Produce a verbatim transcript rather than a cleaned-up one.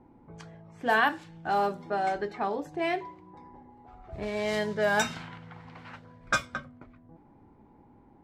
slab of uh, the towel stand, and uh,